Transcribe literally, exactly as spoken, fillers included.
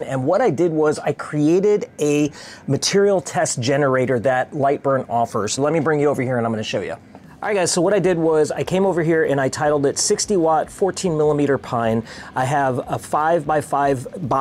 And what I did was I created a material test generator that Lightburn offers. So let me bring you over here and I'm going to show you. All right, guys, so what I did was I came over here and I titled it sixty watt, fourteen millimeter pine. I have a five by five box.